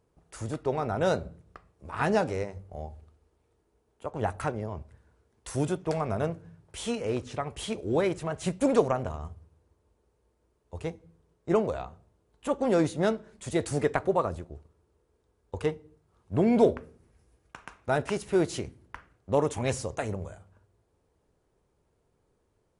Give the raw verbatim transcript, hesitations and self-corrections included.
두 주 동안 나는 만약에 어, 조금 약하면 두 주 동안 나는 피에이치랑 피오에이치만 집중적으로 한다. 오케이? 이런 거야. 조금 여유 있으면 주제 두 개 딱 뽑아가지고. 오케이? 농도. 나는 피에이치, 피오에이치. 너로 정했어. 딱 이런 거야.